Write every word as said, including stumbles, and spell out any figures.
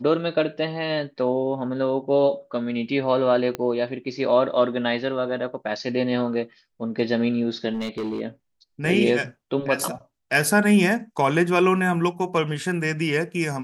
Door में करते हैं तो हम लोगों को कम्युनिटी हॉल वाले को या फिर किसी और ऑर्गेनाइजर वगैरह को पैसे देने होंगे उनके जमीन यूज करने के लिए। तो नहीं, ये ऐ- तुम ऐसा बताओ। ऐसा नहीं है। कॉलेज वालों ने हम लोग को परमिशन दे दी है कि हम